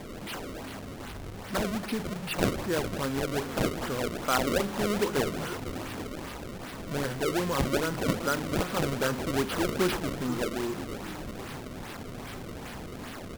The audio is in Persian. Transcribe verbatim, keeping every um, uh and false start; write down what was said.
مزید که چیزی از ثانیه به ها پرداخت کنید و قرمز مهداد و محمد هم اصلا نفهمیدن که به چه خوش بکنید